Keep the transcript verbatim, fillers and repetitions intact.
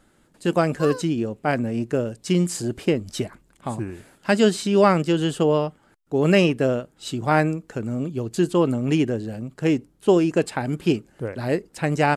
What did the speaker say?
智冠科技有办了一个金瓷片奖，哦，他就希望就是说国内的喜欢可能有制作能力的人可以做一个产品来参加